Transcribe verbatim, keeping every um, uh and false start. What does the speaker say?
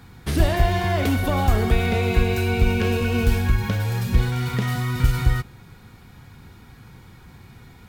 Sing for me.